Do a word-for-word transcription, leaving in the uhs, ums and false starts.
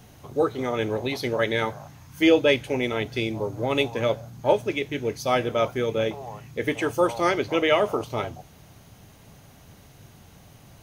working on and releasing right now, Field Day twenty nineteen. We're wanting to help, hopefully get people excited about Field Day. If it's your first time, it's going to be our first time.